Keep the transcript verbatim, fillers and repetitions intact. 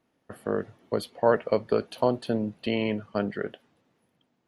Hereford was part of the Taunton Deane Hundred.